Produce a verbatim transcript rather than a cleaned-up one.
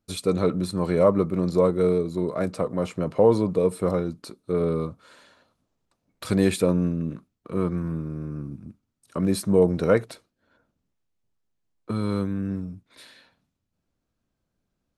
dass ich dann halt ein bisschen variabler bin und sage, so einen Tag mache ich mehr Pause, dafür halt äh, trainiere ich dann ähm, am nächsten Morgen direkt. Ähm,